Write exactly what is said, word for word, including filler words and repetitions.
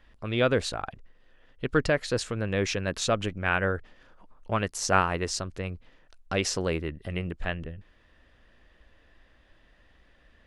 On the other side, it protects us from the notion that subject matter on its side is something isolated and independent.